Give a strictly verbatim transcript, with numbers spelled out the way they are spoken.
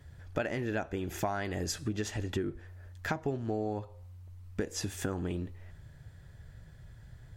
But it ended up being fine, as we just had to do a couple more bits of filming.